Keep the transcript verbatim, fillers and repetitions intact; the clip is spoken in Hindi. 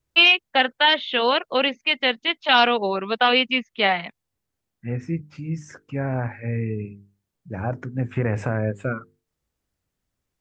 ये करता शोर और इसके चर्चे चारों ओर, बताओ ये चीज क्या है। ऐसी चीज क्या है? यार तुमने फिर ऐसा ऐसा